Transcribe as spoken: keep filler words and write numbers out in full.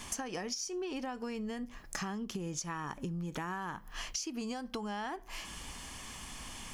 그래서 열심히 일하고 있는 관계자입니다. 십이 년 동안